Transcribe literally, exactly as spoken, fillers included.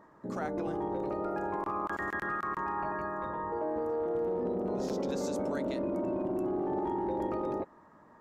crackling. Let's just break it.